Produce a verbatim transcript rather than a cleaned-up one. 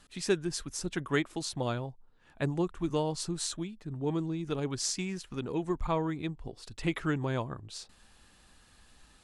She said this with such a grateful smile, and looked withal so sweet and womanly that I was seized with an overpowering impulse to take her in my arms.